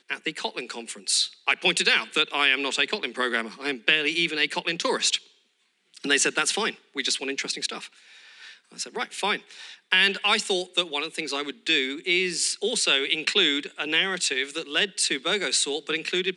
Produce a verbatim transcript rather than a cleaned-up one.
at the Kotlin conference. I pointed out that I am not a Kotlin programmer. I am barely even a Kotlin tourist. And they said, that's fine. We just want interesting stuff. I said, right, fine. And I thought that one of the things I would do is also include a narrative that led to Bogosort, but included